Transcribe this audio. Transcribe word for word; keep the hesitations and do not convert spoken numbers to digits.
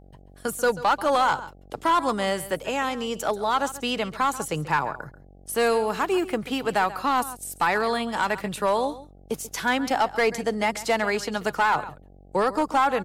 So buckle up. The problem is that A I needs a lot of speed and processing power. So how do you compete without costs spiraling out of control? It's time to upgrade to the next generation of the cloud. Oracle Cloud